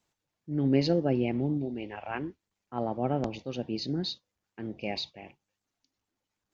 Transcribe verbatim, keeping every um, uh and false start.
Només el veiem un moment errant a la vora dels dos abismes en què es perd.